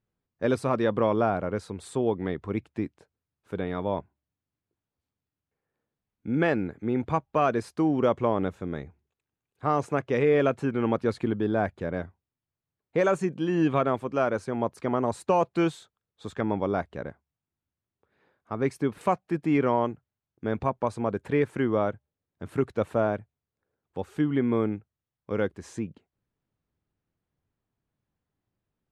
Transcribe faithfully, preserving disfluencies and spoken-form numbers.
Eller så hade jag bra lärare som såg mig på riktigt för den jag var. Men min pappa hade stora planer för mig. Han snackade hela tiden om att jag skulle bli läkare. Hela sitt liv hade han fått lära sig om att ska man ha status så ska man vara läkare. Han växte upp fattigt i Iran med en pappa som hade tre fruar, en fruktaffär, var ful i mun och rökte cigg.